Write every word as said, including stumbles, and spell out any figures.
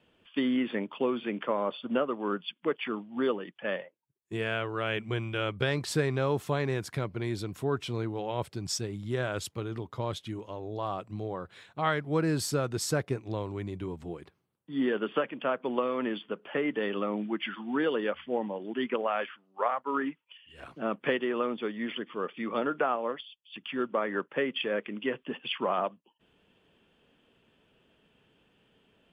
fees and closing costs. In other words, what you're really paying. Yeah, right. When uh, banks say no, finance companies, unfortunately, will often say yes, but it'll cost you a lot more. All right, what is uh, the second loan we need to avoid? Yeah, the second type of loan is the payday loan, which is really a form of legalized robbery. Yeah. Uh, payday loans are usually for a few hundred dollars secured by your paycheck. And get this, Rob,